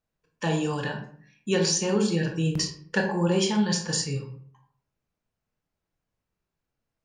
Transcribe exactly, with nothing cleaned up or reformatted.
Taiora i els seus jardins que cobreixen l'estació.